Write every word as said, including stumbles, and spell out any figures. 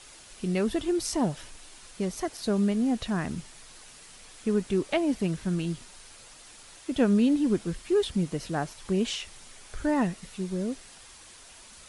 He knows it himself. He has said so many a time. He would do anything for me. You don't mean he would refuse me this last wish, prayer, if you will?"